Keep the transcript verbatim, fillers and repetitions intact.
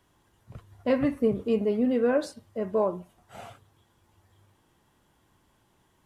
Everything in the universe evolved.